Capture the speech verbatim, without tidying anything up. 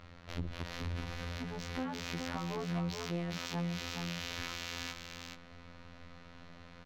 Расставьте с холодным сердцем.